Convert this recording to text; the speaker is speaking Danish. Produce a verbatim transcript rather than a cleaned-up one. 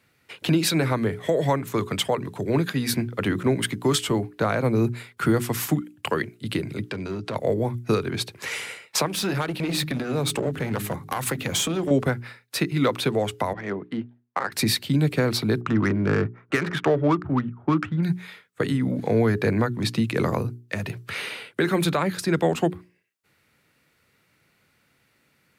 Kineserne har med hård hånd fået kontrol med coronakrisen, og det økonomiske godstog, der er dernede, kører for fuld drøn igen. Ikke dernede, derovre hedder det vist. Samtidig har de kinesiske ledere store planer for Afrika og Sydeuropa, til helt op til vores baghave i Arktis. Kina kan altså let blive en øh, ganske stor hovedpine for E U og Danmark, hvis de ikke allerede er det. Velkommen til dig, Christina Boutrup.